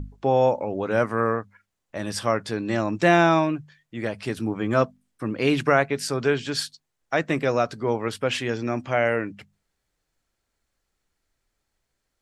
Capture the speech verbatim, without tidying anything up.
football or whatever, and it's hard to nail them down. You got kids moving up from age brackets. So there's just, I think, a lot to go over, especially as an umpire. And